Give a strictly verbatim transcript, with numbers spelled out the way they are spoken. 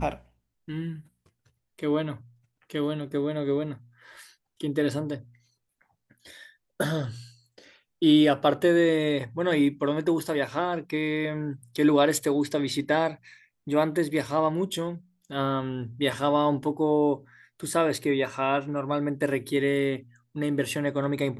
Claro. Mm, qué bueno, qué bueno, qué bueno, qué bueno. Qué interesante. Y aparte de, bueno, ¿y por dónde te gusta viajar? ¿Qué, qué lugares te gusta visitar? Yo antes viajaba mucho, am, viajaba un poco, tú sabes que viajar normalmente requiere una inversión económica importante.